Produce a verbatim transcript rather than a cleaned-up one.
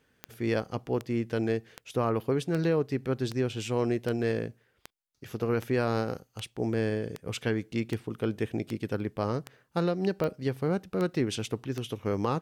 από ό,τι ήταν στο άλλο, χωρίς να λέω ότι οι πρώτες δύο σεζόν ήταν η φωτογραφία, ας πούμε, οσκαρική και full καλλιτεχνική κτλ. Αλλά μια διαφορά την παρατήρησα στο πλήθος των χρωμάτων,